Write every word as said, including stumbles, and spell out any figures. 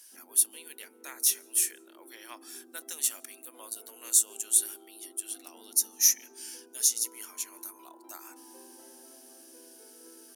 为什么？因为两大强权呢 ，OK 哈。那邓小平跟毛泽东那时候就是很明显就是老二哲学，那习近平好像要当老大。